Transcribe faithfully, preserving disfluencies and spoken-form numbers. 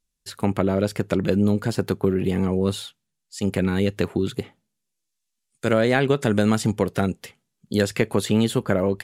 con palabras que tal vez nunca se te ocurrirían a vos sin que nadie te juzgue. Pero hay algo tal vez más importante, y es que Cosín hizo karaoke